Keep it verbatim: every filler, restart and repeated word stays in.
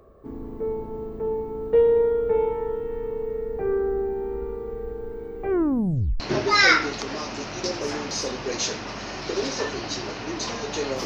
Celebration. The Minister of General